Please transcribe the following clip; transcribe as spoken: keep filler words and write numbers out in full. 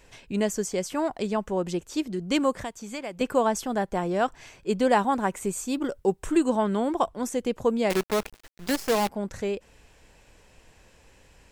Une association ayant pour objectif de démocratiser la décoration d'intérieur et de la rendre accessible au plus grand nombre. On s'était promis à l'époque de se rencontrer